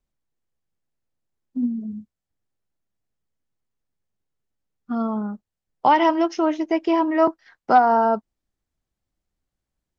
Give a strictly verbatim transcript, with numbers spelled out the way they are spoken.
हम्म। हाँ। और हम लोग सोच रहे थे कि हम लोग